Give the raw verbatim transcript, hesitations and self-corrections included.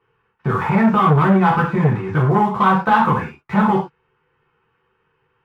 Through hands-on learning opportunities and world-class faculty, Temple